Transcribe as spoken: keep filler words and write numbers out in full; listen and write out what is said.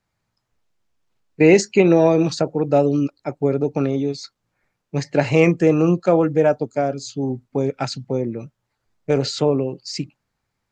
¿Crees que no hemos acordado un acuerdo con ellos? Nuestra gente nunca volverá a tocar su pue- a su pueblo, pero solo si